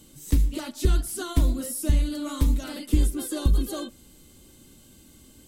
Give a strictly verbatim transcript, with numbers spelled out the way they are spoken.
Got Chuck's on with Saint Laurent. Gotta kiss myself, I'm so